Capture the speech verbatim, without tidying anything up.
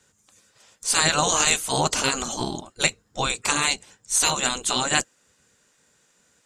細佬喺火炭河瀝背街收養咗一